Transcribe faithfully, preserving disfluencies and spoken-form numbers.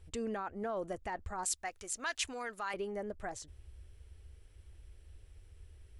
do not know that that prospect is much more inviting than the present.